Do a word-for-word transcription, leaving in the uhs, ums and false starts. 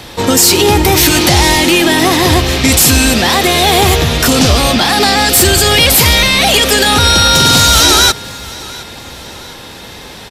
教えて二人はいつまでこのまま続いてゆくの？